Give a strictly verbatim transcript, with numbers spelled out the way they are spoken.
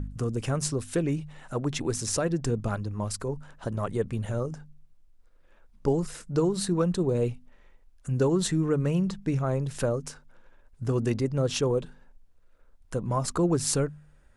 though the Council of Philly, at which it was decided to abandon Moscow, had not yet been held. Both those who went away and those who remained behind felt, though they did not show it, that Moscow was certain